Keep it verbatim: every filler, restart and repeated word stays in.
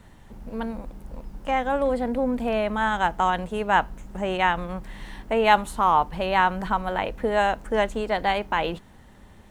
มันแกก็รู้ฉันทุ่มเทมากอะตอนที่แบบพยายามพยายามสอบพยายามทำอะไรเพื่อเพื่อที่จะได้ไป